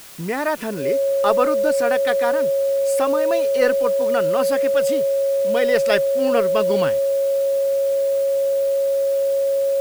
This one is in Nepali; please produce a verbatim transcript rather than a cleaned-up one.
म्याराथनले अवरुद्ध सडकका कारण समयमै एयरपोर्ट पुग्न नसकेपछि मैले यसलाई पूर्ण रूपमा गुमाएँ।